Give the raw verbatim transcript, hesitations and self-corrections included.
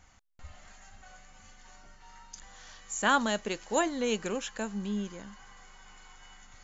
самая прикольная игрушка в мире